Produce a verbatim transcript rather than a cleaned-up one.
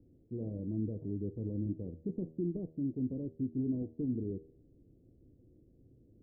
la mandatul de parlamentar. Ce s-a schimbat în comparație cu luna octombrie